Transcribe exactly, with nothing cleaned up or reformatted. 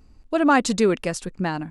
What am I to do at Guestwick Manor?